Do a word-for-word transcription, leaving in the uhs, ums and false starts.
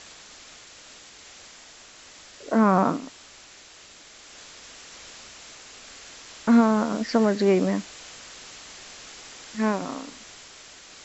हाँ हाँ, समझ गई मैं। हाँ।